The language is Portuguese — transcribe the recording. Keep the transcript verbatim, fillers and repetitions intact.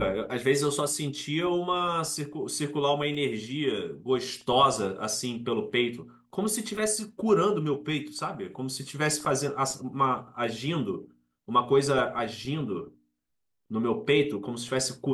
Eu- às vezes eu só sentia uma circu- circular uma energia gostosa assim pelo peito, como se estivesse curando meu peito, sabe? Como se estivesse fazendo as- uma agindo, uma coisa agindo no meu peito, como se estivesse